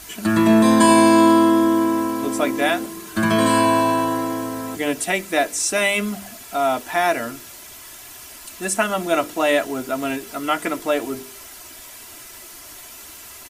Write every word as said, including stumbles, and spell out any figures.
Looks like that. We're going to take that same uh, pattern. This time I'm going to play it with. I'm going to. I'm not going to play it with